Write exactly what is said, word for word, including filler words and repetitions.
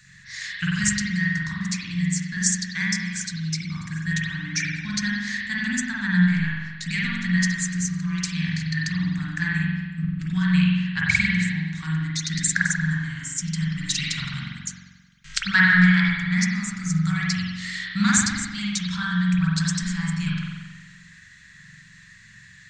requesting that the committee in its first and next meeting of the third parliamentary quarter that Minister Manamela, together with the National Skills Authority and Dr. Ubangani Ngwane, appear before Parliament to discuss Manamela's seat administrator appointment. Manamela and the National Skills Authority must explain to Parliament what justifies the appointment.